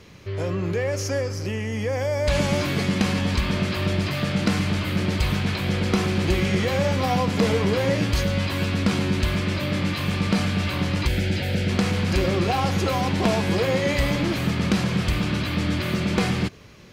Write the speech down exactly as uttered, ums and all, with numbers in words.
And this is the end, the end of the race, the last drop of rain.